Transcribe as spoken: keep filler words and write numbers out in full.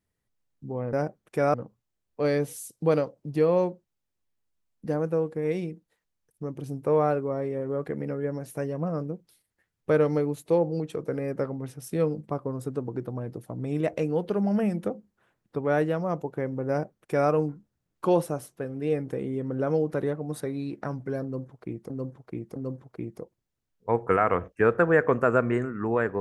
Bueno, ya quedaron. Pues bueno, yo ya me tengo que ir. Me presentó algo ahí, ahí veo que mi novia me está llamando, pero me gustó mucho tener esta conversación para conocerte un poquito más de tu familia. En otro momento te voy a llamar porque en verdad quedaron cosas pendientes y en verdad me gustaría como seguir ampliando un poquito, un poquito, un poquito. Oh, claro, yo te voy a contar también luego